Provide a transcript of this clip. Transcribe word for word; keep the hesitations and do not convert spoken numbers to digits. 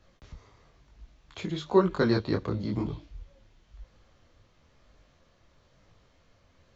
через сколько лет я погибну